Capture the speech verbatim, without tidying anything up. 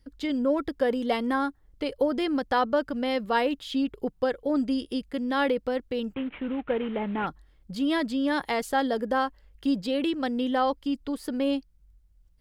च नोट करी लैन्नां ते ओह्दे मताबक में वाइट शीट उप्पर होंदी इक न्हाड़े पर पेंटिंग शुरू करी लैन्नां जि'यां जि'यां ऐसा लगदा कि जेह्ड़ी मन्नी लाओ कि तुस में